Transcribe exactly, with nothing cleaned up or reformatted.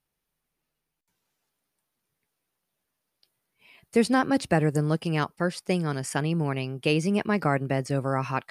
There's not much better than looking out first thing on a sunny morning, gazing at my garden beds over a hot